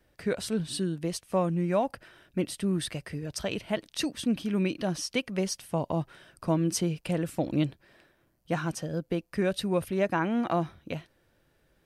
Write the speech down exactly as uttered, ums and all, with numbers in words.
kørsel sydvest for New York, mens du skal køre tre tusind fem hundrede kilometer stik vest for at komme til Californien. Jeg har taget begge køreture flere gange, og ja,